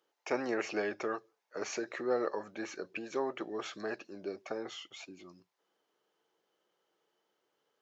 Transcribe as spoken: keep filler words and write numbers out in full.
Ten years later, a sequel of this episode was made in the tenth season.